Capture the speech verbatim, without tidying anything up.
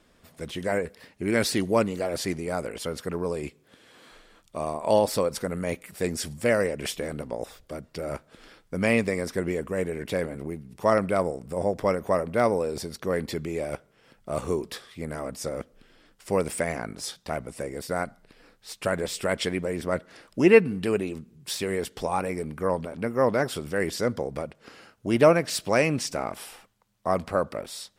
That you got if you're going to see one, you got to see the other. So it's going to really uh, also it's going to make things very understandable. But uh, the main thing is going to be a great entertainment. We Quantum Devil. The whole point of Quantum Devil is it's going to be a a hoot. You know, it's a for the fans type of thing. It's not trying to stretch anybody's mind. We didn't do any serious plotting, and Girl Ne- Girl Next was very simple, but we don't explain stuff on purpose.